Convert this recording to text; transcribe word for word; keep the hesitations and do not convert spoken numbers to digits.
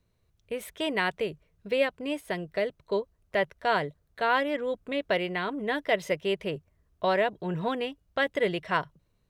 इसके नाते, वे अपने संकल्प को, तत्काल, कार्यरूप में परिनाम न कर सके थे, और अब उन्होंने, पत्र लिखा